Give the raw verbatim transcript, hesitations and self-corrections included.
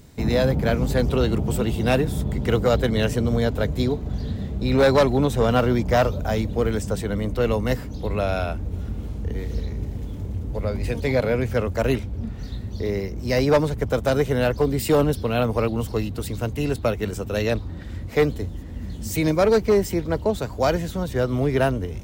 La idea de crear un centro de grupos originarios, que creo que va a terminar siendo muy atractivo, y luego algunos se van a reubicar ahí por el estacionamiento de la O M E G, por la, eh, por la Vicente Guerrero y Ferrocarril. Eh, y ahí vamos a que tratar de generar condiciones, poner a lo mejor algunos jueguitos infantiles para que les atraigan gente. Sin embargo, hay que decir una cosa, Juárez es una ciudad muy grande